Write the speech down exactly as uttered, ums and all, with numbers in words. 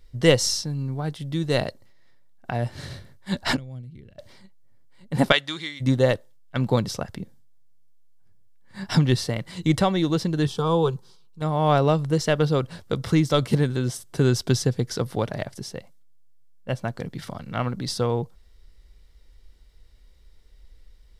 this, and why'd you do that? I I don't want to hear that. And if I do hear you do that, I'm going to slap you. I'm just saying. You tell me you listen to the show and, you know, oh, I love this episode, but please don't get into this, to the specifics of what I have to say. That's not going to be fun. I'm going to be so